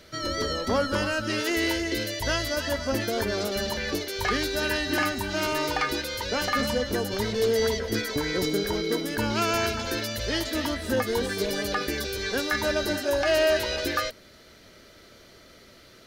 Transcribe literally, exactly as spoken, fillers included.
Quiero volver a ti, déjate faltará. Mi cariño está tan dulce como ayer. Extraño tu mirar y tu dulce besar. Es más de lo que sé.